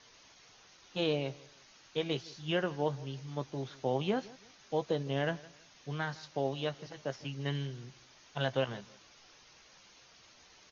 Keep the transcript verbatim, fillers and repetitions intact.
que elegir vos mismo tus fobias o tener unas fobias que se te asignen aleatoriamente.